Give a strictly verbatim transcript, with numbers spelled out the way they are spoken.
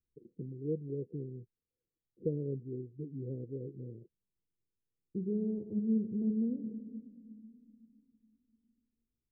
some woodworking challenges that you have right now? Yeah, I mean, my main